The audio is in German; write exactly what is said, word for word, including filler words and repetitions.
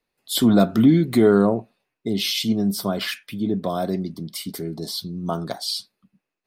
Zu La Blue Girl erschienen zwei Spiele, beide mit dem Titel des Mangas.